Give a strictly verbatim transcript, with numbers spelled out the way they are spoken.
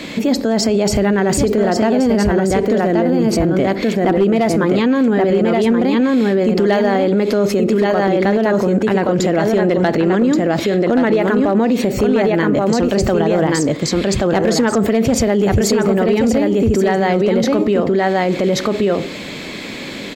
Todas ellas serán a las siete de la tarde en el Salón de Actos del Beneficente. La primera es mañana, nueve de noviembre, titulada El método científico aplicado a la conservación del patrimonio, con María Campoamor y Cecilia Hernández, que son restauradoras. La próxima conferencia será el dieciséis de noviembre, titulada El telescopio